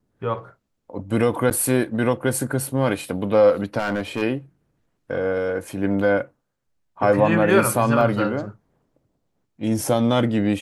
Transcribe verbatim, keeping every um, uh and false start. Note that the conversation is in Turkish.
Yok. O bürokrasi bürokrasi kısmı var işte. Bu da bir tane şey. Ee, filmde Yok, filmi hayvanlar biliyorum. insanlar İzlemedim gibi. sadece. insanlar gibi